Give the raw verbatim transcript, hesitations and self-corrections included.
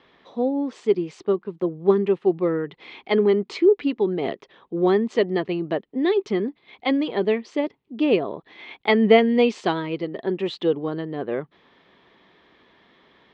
Whole cities spoke of the wonderful bird, and when two people met, one said nothing but Knighton, and the other said Gale, and then they sighed and understood one another.